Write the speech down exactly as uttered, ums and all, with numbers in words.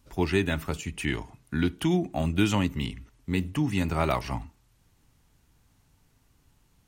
projets d'infrastructure, le tout en deux ans et demi. Mais d'où viendra l'argent ?